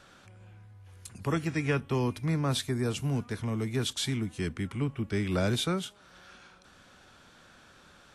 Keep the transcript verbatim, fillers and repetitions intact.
Πρόκειται για το τμήμα σχεδιασμού τεχνολογίας ξύλου και επίπλου του ΤΕΙ Λάρισσας,